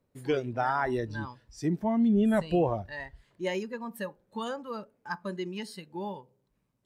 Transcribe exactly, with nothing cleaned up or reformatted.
gandaia. De... Não. Sempre foi uma menina, Sim, porra. É. E aí o que aconteceu? Quando a pandemia chegou,